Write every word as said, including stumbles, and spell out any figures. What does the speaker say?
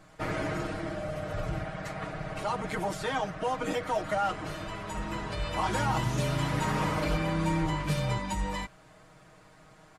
Sabe que você é um pobre recalcado. Palhaço!